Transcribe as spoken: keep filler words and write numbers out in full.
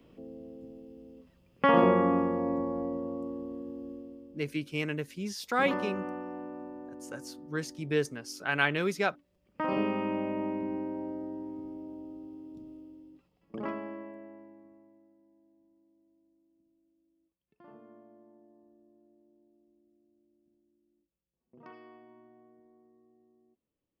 If he can, and if he's striking, that's that's risky business. And I know he's got.